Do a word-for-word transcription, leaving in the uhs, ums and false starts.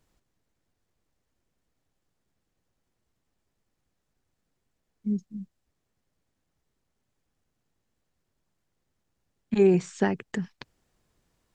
Ujú. Exacto.